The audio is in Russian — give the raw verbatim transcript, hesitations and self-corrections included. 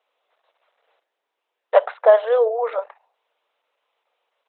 Так скажи ужин.